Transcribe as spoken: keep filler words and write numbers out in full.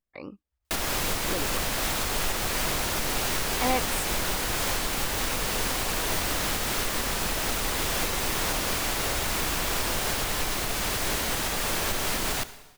And it's